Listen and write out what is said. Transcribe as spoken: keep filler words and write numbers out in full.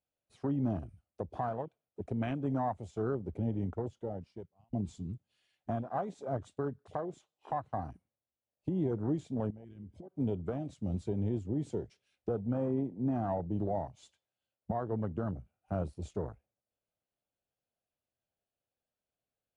three men, the pilot, the commanding officer of the Canadian Coast Guard ship Amundsen, and ice expert Klaus Hochheim. He had recently made important advancements in his research that may now be lost. Margot McDermott has the story.